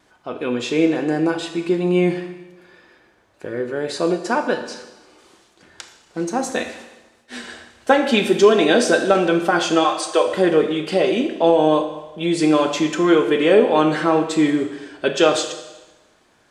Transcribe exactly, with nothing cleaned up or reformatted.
up your machine, and then that should be giving you very, very solid tablets. Fantastic. Thank you for joining us at london fashion arts dot co dot U K or using our tutorial video on how to adjust